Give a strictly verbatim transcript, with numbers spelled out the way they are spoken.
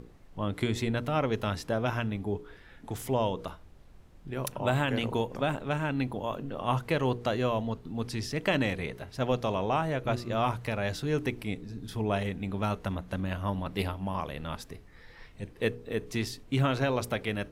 vaan kyllä siinä tarvitaan sitä vähän niin kuin, kuin flowta. Joo, vähän niin kuin, väh, vähän niin kuin ahkeruutta, joo, mutta mut siis sekään ei riitä. Sä voit olla lahjakas mm. ja ahkera ja siltikin sulla ei niin kuin välttämättä mene hommat ihan maaliin asti. Et, et, et siis ihan sellaistakin, että